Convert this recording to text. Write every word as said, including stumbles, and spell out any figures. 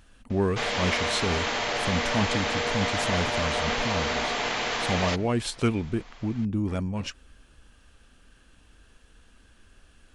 worth, I should say, from twenty to twenty-five thousand pounds. So my wife's little bit wouldn't do them much